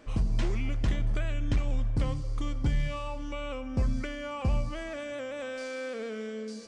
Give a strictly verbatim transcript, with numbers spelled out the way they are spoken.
ਭੁੱਲ ਕੇ ਤੈਨੂੰ ਤੱਕਦਿਆਂ ਮੈਂ ਮੁੰਡਿਆ ਵੇ